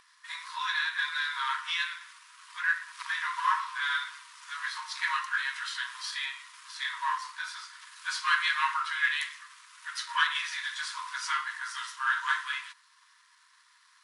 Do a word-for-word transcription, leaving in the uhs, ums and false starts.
included, and then uh, Ian put it made a box, and the results came out pretty interesting. We'll see, we'll see in the box. This is this might be an opportunity. It's quite easy to just hook this up because there's very likely